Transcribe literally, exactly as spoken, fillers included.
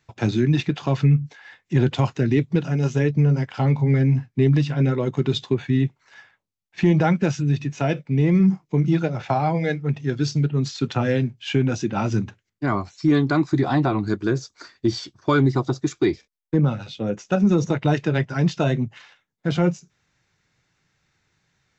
persönlich getroffen. Ihre Tochter lebt mit einer seltenen Erkrankung, nämlich einer Leukodystrophie. Vielen Dank, dass Sie sich die Zeit nehmen, um Ihre Erfahrungen und Ihr Wissen mit uns zu teilen. Schön, dass Sie da sind. Ja, vielen Dank für die Einladung, Herr Bliss. Ich freue mich auf das Gespräch. Immer, Herr Scholz. Lassen Sie uns doch gleich direkt einsteigen. Herr Scholz,